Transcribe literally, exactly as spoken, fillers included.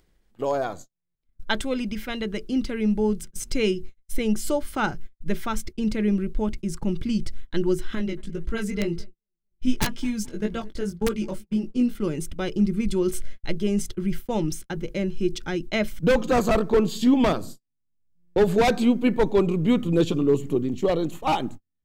lawyers. Atwoli defended the interim board's stay, saying so far the first interim report is complete and was handed to the president. He accused the doctor's body of being influenced by individuals against reforms at the N H I F. Doctors are consumers of what you people contribute to National Hospital Insurance Fund.